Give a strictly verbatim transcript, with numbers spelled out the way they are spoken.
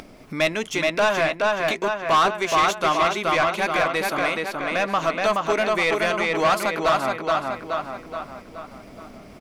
ਮੈਨੂੰ ਚਿੰਤਾ ਹੈ ਕਿ ਉਤਪਾਦ ਵਿਸ਼ੇਸ਼ਤਾਵਾਂ ਦੀ ਵਿਆਖਿਆ ਕਰਦੇ ਸਮੇਂ ਮੈਂ ਮਹੱਤਵਪੂਰਨ ਵੇਰਵਿਆਂ ਨੂੰ ਗੁਆ ਸਕਦਾ ਹਾਂ।